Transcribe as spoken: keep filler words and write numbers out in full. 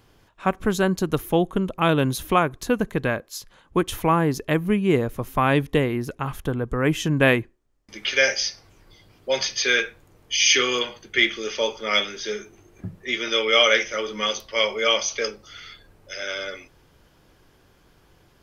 had presented the Falkland Islands flag to the cadets, which flies every year for five days after Liberation Day. The cadets wanted to show the people of the Falkland Islands that even though we are eight thousand miles apart, we are still um,